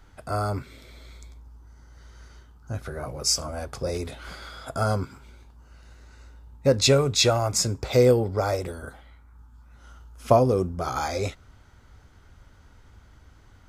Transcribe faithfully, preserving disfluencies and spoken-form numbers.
Um, I forgot what song I played. Um, got Joe Johnson, Pale Rider, followed by